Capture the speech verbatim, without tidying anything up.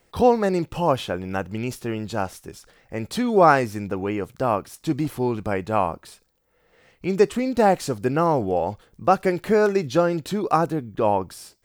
Call men impartial in administering justice, and too wise in the way of dogs to be fooled by dogs. In the twin decks of the narwhal, Buck and Curly join two other dogs,